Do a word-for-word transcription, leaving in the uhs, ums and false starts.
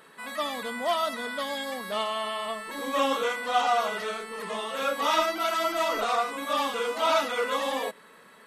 Regarde-moi, ne l'on là. Regarde-moi, ne